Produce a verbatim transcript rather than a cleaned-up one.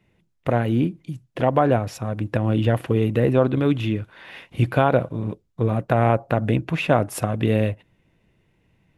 pra ir e trabalhar, sabe? Então aí já foi aí dez horas do meu dia. E, cara, lá tá, tá bem puxado, sabe? É.